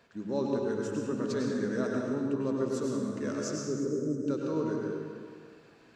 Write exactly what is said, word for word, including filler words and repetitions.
più volte per stupefacenti reati contro la persona, nonché assiduo frequentatore